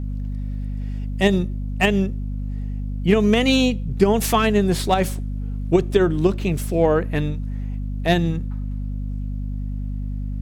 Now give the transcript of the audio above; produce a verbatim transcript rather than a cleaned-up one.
And, and you know, many don't find in this life what they're looking for, and, and